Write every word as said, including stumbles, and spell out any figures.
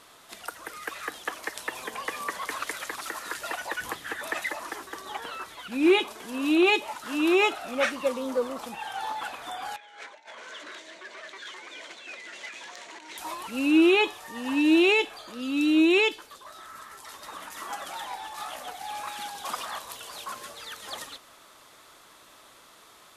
Eat, eat, eat. Ini lagi galing dulu. Eat, eat, eat.